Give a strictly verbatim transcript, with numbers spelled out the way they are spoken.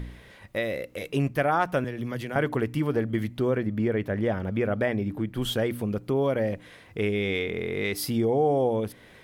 è, è entrata nell'immaginario collettivo del bevitore di birra italiana, Birra Beni, di cui tu sei fondatore e C E O.